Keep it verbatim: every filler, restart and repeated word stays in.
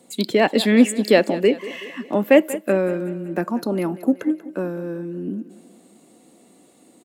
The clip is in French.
Expliquer, je vais m'expliquer, attendez. En fait, heu, bah, quand on est en couple, hem